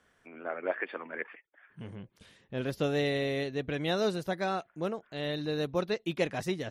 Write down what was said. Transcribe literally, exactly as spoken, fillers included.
la verdad es que se lo merece. Uh-huh. El resto de, de premiados destaca, bueno, el de deporte, Iker Casillas.